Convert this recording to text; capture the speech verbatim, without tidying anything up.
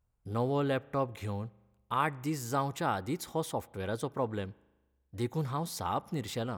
नवो लॅपटॉप घेवन आठ दीस जावंच्या आदींच हो सॉफ्टवॅराचो प्रॉब्लेम, देखून हांव साप निरशेलां.